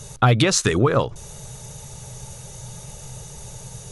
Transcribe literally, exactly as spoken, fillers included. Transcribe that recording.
I guess they will.